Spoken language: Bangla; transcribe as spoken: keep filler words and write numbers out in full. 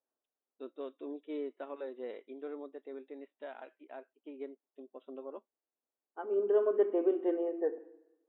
তো তো তুমি কি তাহলে যে ইনডোরের মধ্যে টেবিল টেনিসটা আর কি আর কি কি গেম তুমি পছন্দ করো? আমি ইনডোরের মধ্যে টেবিল টেনিস